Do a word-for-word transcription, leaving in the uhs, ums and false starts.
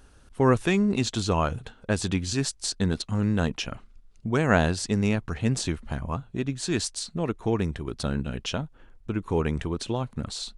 For a thing is desired as it exists in its own nature, whereas in the apprehensive power it exists not according to its own nature, but according to its likeness.